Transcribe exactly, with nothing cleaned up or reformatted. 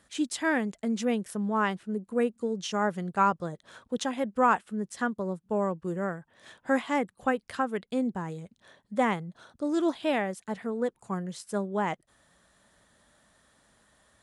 She turned and drank some wine from the great gold Jarvan goblet, which I had brought from the temple of Borobudur, her head quite covered in by it. Then, the little hairs at her lip corners still wet,